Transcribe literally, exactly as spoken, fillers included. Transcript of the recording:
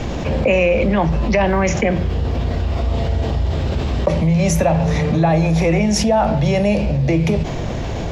Eh, no, ya no es tiempo. Ministra, ¿la injerencia viene de qué